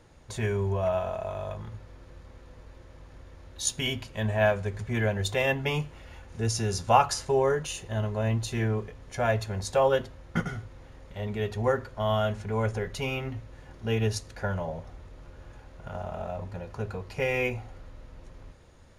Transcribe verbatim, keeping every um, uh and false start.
to um, speak and have the computer understand me. This is VoxForge, and I'm going to try to install it and get it to work on Fedora thirteen latest kernel. Uh, I'm going to click OK.